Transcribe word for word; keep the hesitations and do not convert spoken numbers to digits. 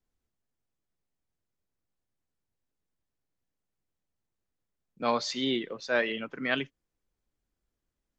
No, sí, o sea, y ahí no termina la historia.